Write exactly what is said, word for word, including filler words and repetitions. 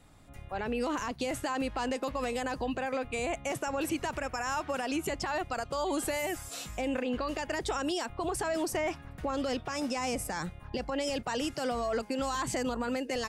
Bueno amigos, aquí está mi pan de coco. Vengan a comprar lo que es esta bolsita preparada por Alicia Chávez para todos ustedes en Rincón Catracho. Amigas, ¿cómo saben ustedes cuando el pan ya está? Le ponen el palito, lo, lo que uno hace normalmente en la